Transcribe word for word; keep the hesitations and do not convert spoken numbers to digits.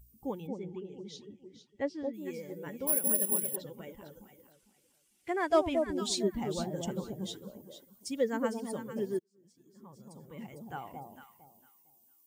过年限定零食，但是也蛮多人会在过年的时候拜它的。干纳豆并不是台湾的传统零食，基本上它是从日治时期，然后呢从北海道